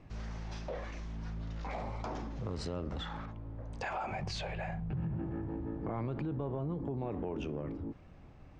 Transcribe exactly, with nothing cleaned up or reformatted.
Özeldir. Devam et, söyle. Rahmetli babanın kumar borcu vardı.